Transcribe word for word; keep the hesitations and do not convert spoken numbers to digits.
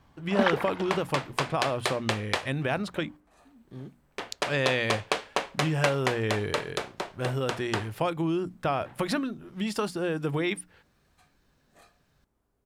Vi havde folk ude, der for, forklarede os om øh, anden verdenskrig. Mm. Øh, vi havde, øh, hvad hedder det, folk ude, der for eksempel viste os uh, The Wave.